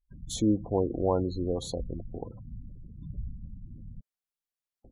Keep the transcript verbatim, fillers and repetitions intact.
two point one zero seven four.